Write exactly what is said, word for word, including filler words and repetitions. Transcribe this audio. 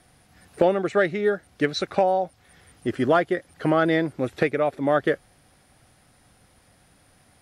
Phone number's right here. Give us a call. If you like it, come on in. Let's take it off the market.